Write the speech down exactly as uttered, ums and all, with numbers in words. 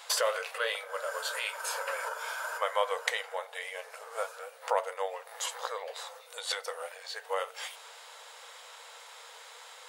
started playing when I was eight. I mean, my mother came one day and, and brought an old little zither and I said, well,